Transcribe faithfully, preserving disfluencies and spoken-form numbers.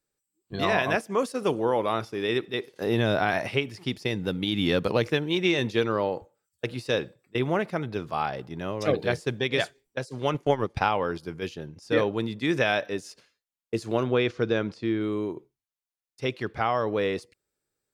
You know, Yeah, and I'm that's most of the world, honestly. They they you know, I hate to keep saying the media, but, like, the media in general, like you said, they wanna kinda divide, you know? Like, Totally. that's the Yeah. biggest that's one form of power is division. Yeah. So, when you do that, it's it's one way for them to take your power away,